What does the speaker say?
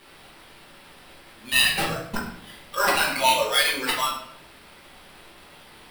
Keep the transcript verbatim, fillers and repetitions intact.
First time caller, writing response.